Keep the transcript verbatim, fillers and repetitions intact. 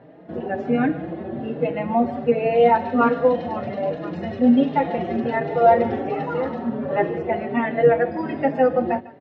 Y tenemos que actuar como el proceso indica, que es enviar toda la investigación a la Fiscalía General de la República.